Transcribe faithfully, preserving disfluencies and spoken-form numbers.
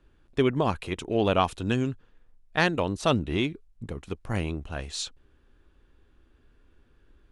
They would market all that afternoon, and on Sunday go to the praying place.